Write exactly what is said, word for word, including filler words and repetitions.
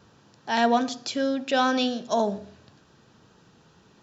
I want to join in. Oh.